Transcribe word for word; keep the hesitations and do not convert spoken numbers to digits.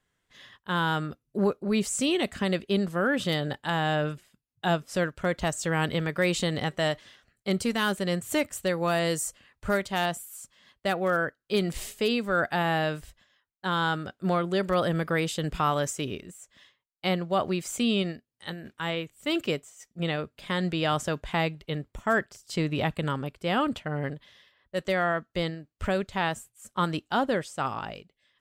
Um, w- we've seen a kind of inversion of of sort of protests around immigration. At the in two thousand six, there was protests that were in favor of um, more liberal immigration policies. And what we've seen, and I think it's, you know, can be also pegged in part to the economic downturn, that there have been protests on the other side